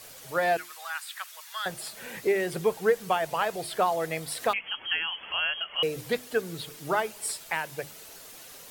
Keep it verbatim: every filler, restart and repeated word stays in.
read over the last couple of months is a book written by a Bible scholar named Scott, a victim's rights advocate.